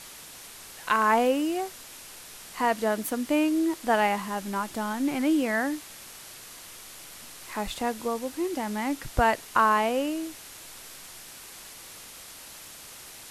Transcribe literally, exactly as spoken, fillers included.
I have done something that I have not done in a year. Hashtag global pandemic. But I